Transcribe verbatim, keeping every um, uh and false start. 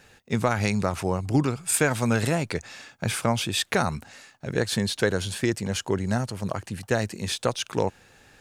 In Waarheen Waarvoor broeder Ver van der Rijken. Hij is Franciscaan. Hij werkt sinds tweeduizend veertien als coördinator van de activiteiten in Stadsklooster.